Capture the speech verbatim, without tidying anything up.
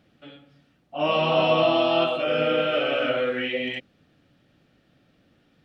offering.